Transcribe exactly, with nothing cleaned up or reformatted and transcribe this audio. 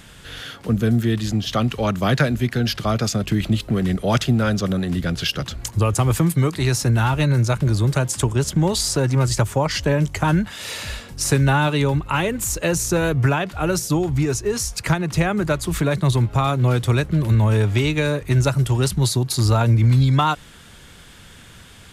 Und wenn wir diesen Standort weiterentwickeln, strahlt das natürlich nicht nur in den Ort hinein, sondern in die ganze Stadt. So, jetzt haben wir fünf mögliche Szenarien in Sachen Gesundheitstourismus, die man sich da vorstellen kann. Szenarium eins, es äh, bleibt alles so, wie es ist. Keine Therme, dazu vielleicht noch so ein paar neue Toiletten und neue Wege in Sachen Tourismus sozusagen die Minimal.